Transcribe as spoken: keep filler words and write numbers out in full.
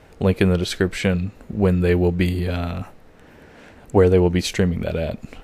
link in the description when they will be, uh, where they will be streaming that at.